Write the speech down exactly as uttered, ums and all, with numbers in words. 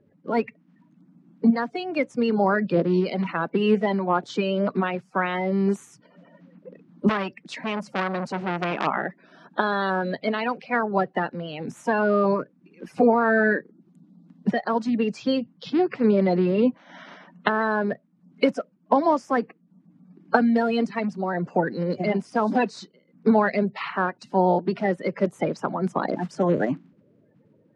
Like, nothing gets me more giddy and happy than watching my friends, like, transform into who they are. Um, and I don't care what that means. So for the L G B T Q community, um, it's almost like a million times more important yes. and so much more impactful because it could save someone's life. Absolutely.